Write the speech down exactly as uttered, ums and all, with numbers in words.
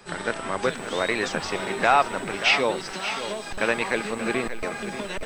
Когда-то мы об этом говорили совсем недавно, причем, когда Михаил фон Гринген